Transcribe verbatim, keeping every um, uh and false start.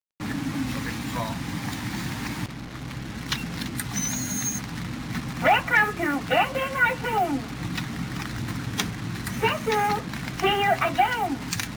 Welcome to vending machine. Thank you. See you again.